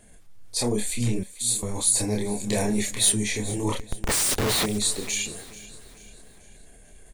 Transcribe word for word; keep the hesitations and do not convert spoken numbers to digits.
Cały film swoją scenerią idealnie wpisuje się w nurt ekspresjonistyczny.